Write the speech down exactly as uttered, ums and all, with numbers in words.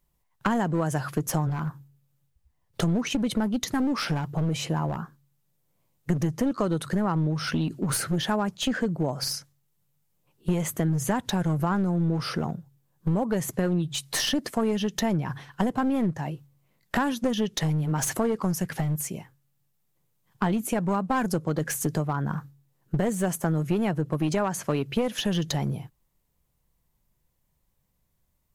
Ala była zachwycona. To musi być magiczna muszla, pomyślała. Gdy tylko dotknęła muszli, usłyszała cichy głos. Jestem zaczarowaną muszlą. Mogę spełnić trzy twoje życzenia, ale pamiętaj, każde życzenie ma swoje konsekwencje. Alicja była bardzo podekscytowana. Bez zastanowienia wypowiedziała swoje pierwsze życzenie.